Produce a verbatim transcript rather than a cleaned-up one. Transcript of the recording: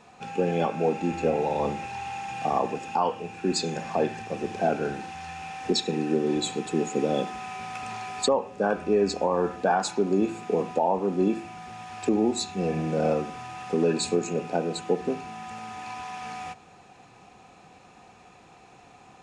bringing out more detail on uh, without increasing the height of the pattern. This can be a really useful tool for that. So that is our bas relief or bas relief tools in uh, the latest version of Pattern Sculptor.